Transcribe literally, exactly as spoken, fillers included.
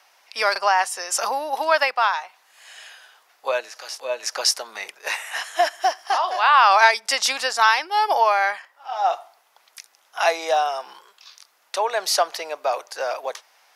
Your glasses. Who who are they by? Well, it's custom, well, it's custom made. Oh, wow. Are, did you design them, or? Uh, I um, told them something about uh, what